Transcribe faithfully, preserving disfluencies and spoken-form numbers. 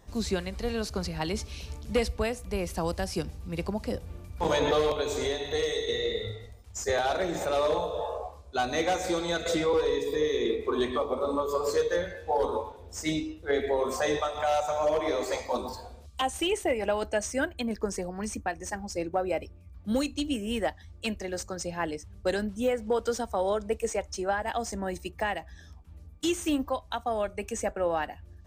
Discusión entre los concejales después de esta votación. Mire cómo quedó. En este momento, presidente, eh, se ha registrado la negación y archivo de este proyecto de acuerdo número siete por, sí, eh, por seis bancadas a favor y dos en contra. Así se dio la votación en el Consejo Municipal de San José del Guaviare, muy dividida entre los concejales. Fueron diez votos a favor de que se archivara o se modificara y cinco a favor de que se aprobara.